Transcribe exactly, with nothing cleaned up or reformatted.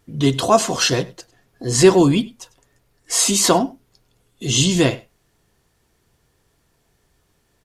des Trois Fourchettes, zéro huit, six cents Givet.